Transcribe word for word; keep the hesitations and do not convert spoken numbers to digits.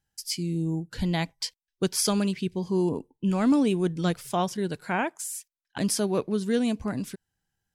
to connect with so many people who normally would like fall through the cracks. And so what was really important for